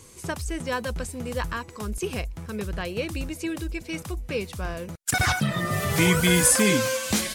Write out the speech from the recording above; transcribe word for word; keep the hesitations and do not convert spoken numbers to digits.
सबसे ज्यादा पसंदीदा ऐप कौन सी है? हमें बताइए बीबीसी उर्दू के फेसबुक पेज पर। बीबीसी